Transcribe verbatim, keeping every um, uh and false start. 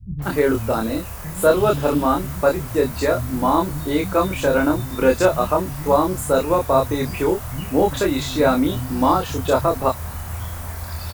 ಹೇಳುತ್ತಾನೆ, ಸರ್ವಧರ್ಮಾನ್ ಪರಿತ್ಯಜ್ಯ ಮಾಂ ಏಕಂ ಶರಣಂ ವ್ರಜ ಅಹಂ ತ್ವಾಂ ಸರ್ವ ಪಾಪೇಭ್ಯೋ ಮೋಕ್ಷಯಿಷ್ಯಾಮಿ ಮಾ ಶುಚಃ ಭ.